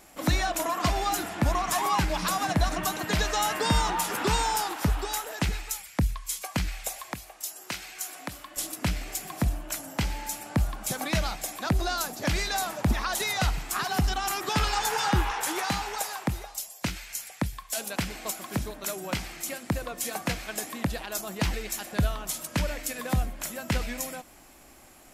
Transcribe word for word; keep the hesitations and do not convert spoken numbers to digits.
مرور اول مرور اول محاوله داخل منطقه الجزاء جول جول جول تمريره نقله جميله اتحاديه على قرار الجول الاول يا ولد انك منتصف الشوط الاول كان سبب في ان تبقى النتيجه على ما هي عليه حتى الان ولكن الان ينتظرون